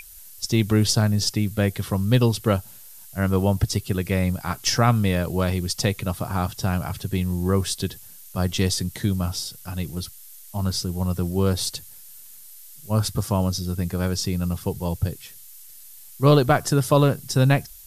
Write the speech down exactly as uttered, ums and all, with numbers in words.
Steve Bruce signing Steve Baker from Middlesbrough. I remember one particular game at Tranmere where he was taken off at half-time after being roasted by Jason Koumas, and it was honestly one of the worst worst performances I think I've ever seen on a football pitch. Roll it back to the follow to the next